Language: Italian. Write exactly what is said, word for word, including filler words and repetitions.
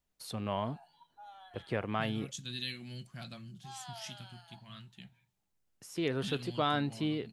So no, perché Beh, però ormai c'è da dire che comunque Adam risuscita tutti quanti sì, lo so nel tutti molto buono. quanti,